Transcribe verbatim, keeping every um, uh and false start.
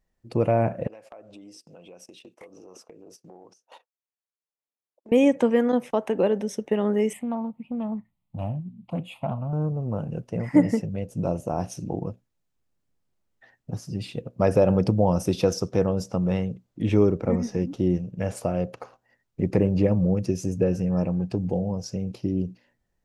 Cultura elevadíssima, já assisti todas as coisas boas. Ih, tô vendo a foto agora do Super onze, é esse maluco aqui não. Né? Tô te falando, mano. Eu tenho conhecimento das artes boas. Assistia. Mas era muito bom assistir a Super onze também. Juro pra você Uhum. que nessa época me prendia muito. Esses desenhos eram muito bons, assim, que